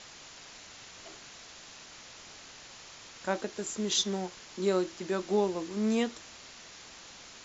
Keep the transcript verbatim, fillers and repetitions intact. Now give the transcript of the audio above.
как это смешно делать тебе голову нет